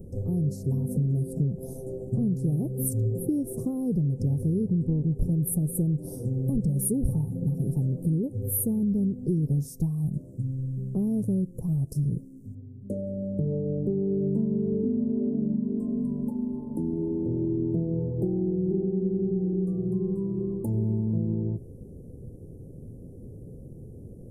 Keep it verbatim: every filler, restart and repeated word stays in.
einschlafen möchten. Und jetzt viel Freude mit der Regenbogenprinzessin und der Suche nach ihrem glitzernden Edelstein. Eure Kathi.